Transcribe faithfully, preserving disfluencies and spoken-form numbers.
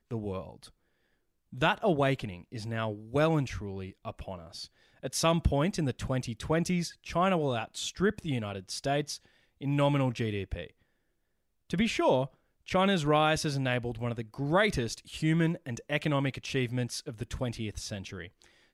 the world. That awakening is now well and truly upon us. At some point in the twenty twenties, China will outstrip the United States in nominal G D P. To be sure, China's rise has enabled one of the greatest human and economic achievements of the twentieth century,